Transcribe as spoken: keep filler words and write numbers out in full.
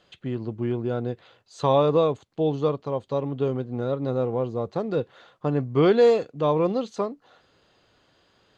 bir yıldı bu yıl yani. Sahada futbolcular taraftar mı dövmedi, neler neler var zaten de. Hani böyle davranırsan